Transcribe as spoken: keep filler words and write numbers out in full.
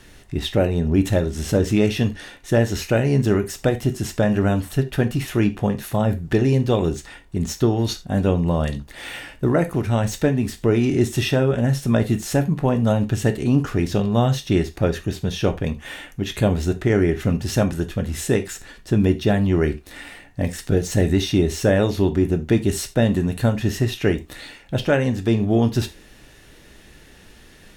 The Australian Retailers Association says Australians are expected to spend around twenty-three point five billion dollars in stores and online. The record high spending spree is to show an estimated seven point nine percent increase on last year's post-Christmas shopping, which covers the period from December the twenty-sixth to mid-January. Experts say this year's sales will be the biggest spend in the country's history. Australians are being warned to